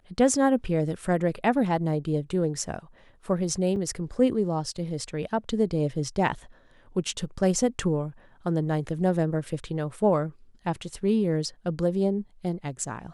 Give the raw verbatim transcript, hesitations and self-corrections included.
It does not appear that Frederick ever had an idea of doing so, for his name is completely lost to history up to the day of his death, which took place at Tours on the ninth of November fifteen oh four, after three years' oblivion and exile.